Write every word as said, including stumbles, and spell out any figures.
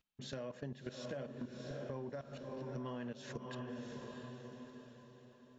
himself into a stone rolled up to the miner's foot.